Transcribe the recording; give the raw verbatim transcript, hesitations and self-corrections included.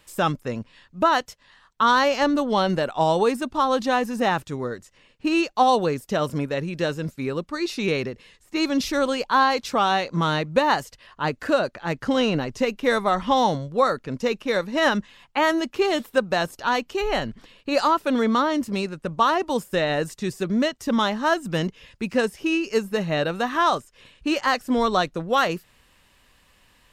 something. But I am the one that always apologizes afterwards. He always tells me that he doesn't feel appreciated. Stephen Shirley, I try my best. I cook, I clean, I take care of our home, work, and take care of him and the kids the best I can. He often reminds me that the Bible says to submit to my husband because he is the head of the house. He acts more like the wife